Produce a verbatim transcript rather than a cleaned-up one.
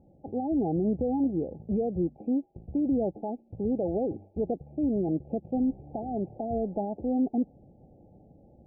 Langham in Grandview, your boutique Studio Plus suite awaits with a premium kitchen, spa-inspired bathroom, and